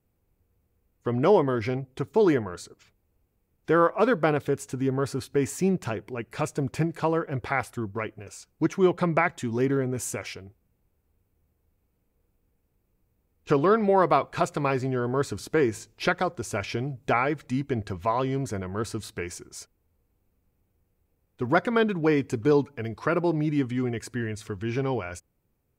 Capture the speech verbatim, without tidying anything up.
from no immersion to fully immersive. There are other benefits to the immersive space scene type, like custom tint color and pass-through brightness, which we will come back to later in this session. To learn more about customizing your immersive space, check out the session, Dive Deep into Volumes and Immersive Spaces. The recommended way to build an incredible media viewing experience for vision O S